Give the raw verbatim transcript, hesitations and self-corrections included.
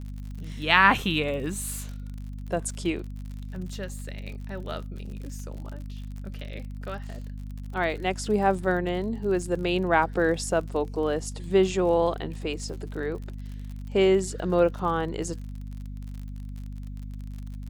Yeah, he is. That's cute. I'm just saying, I love Mingyu so much. Okay, go ahead. All right, next we have Vernon, who is the main rapper, sub-vocalist, visual, and face of the group. His emoticon is a